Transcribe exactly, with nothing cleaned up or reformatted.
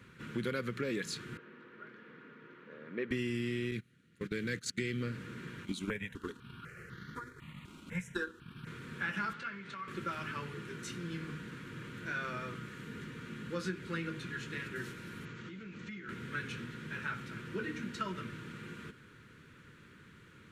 We don't have the players. Uh, maybe for the next game, he's ready to play. Mister, at halftime, you talked about how the team uh, wasn't playing up to your standard. Even Fear mentioned at halftime. What did you tell them?